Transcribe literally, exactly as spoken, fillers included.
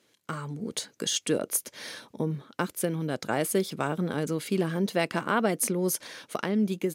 Armut gestürzt. Um achtzehnhundertdreißig waren also viele Handwerker arbeitslos. Vor allem die